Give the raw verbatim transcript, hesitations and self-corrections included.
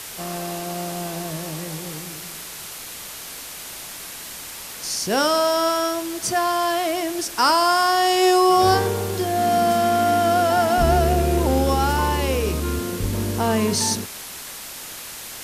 Sometimes I wonder why I